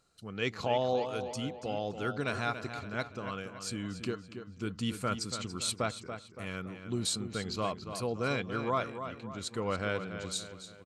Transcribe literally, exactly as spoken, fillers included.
When they call a deep ball, they're going to have to connect on it to get the defenses to respect it and loosen things up. Until then, you're right. You can just go ahead and just